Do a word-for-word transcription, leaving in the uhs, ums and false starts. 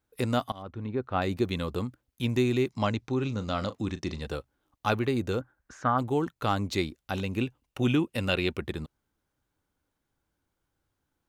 എന്ന ആധുനിക കായിക വിനോദം ഇന്ത്യയിലെ മണിപ്പൂരിൽ നിന്നാണ് ഉരുത്തിരിഞ്ഞത്, അവിടെ ഇത് സാഗോൾ കാങ്ജെയ് അല്ലെങ്കിൽ പുലു എന്നറിയപ്പെട്ടിരുന്നു.